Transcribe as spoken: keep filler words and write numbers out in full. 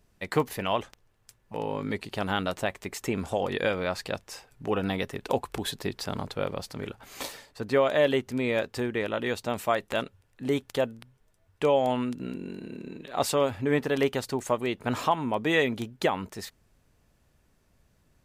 cupfinal. Och mycket kan hända. Tactics Team har ju överraskat både negativt och positivt sen han tog över Aston Villa. Så att jag är lite mer tudelad i just den fighten. Likadan, alltså nu är inte det lika stor favorit, men Hammarby är en gigantisk